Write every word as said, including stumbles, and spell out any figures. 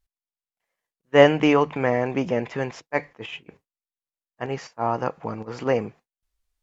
Then the old man began to inspect the sheep, and he saw that one was lame.